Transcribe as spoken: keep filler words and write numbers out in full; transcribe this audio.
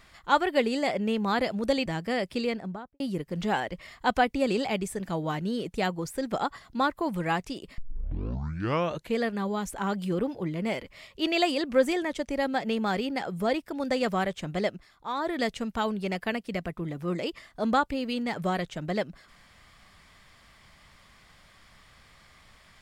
அவர்களில் Neymar முதலிதாக Kylian Mbappe இருக்கின்றார். அப்பட்டியலில் Edison Cavani, Tiago Silva, Marco Verratti, கேலர் Nawaz ஆகியோரும் உள்ளனர். இந்நிலையில் பிரேசில் நட்சத்திரம் நேமாரின் வரிக்கு முந்தைய வாரச்சம்பளம் ஆறு லட்சம் பவுண்ட் என கணக்கிடப்பட்டுள்ள வேளை எம்பாப்பேவின் வாரச்சம்பளம்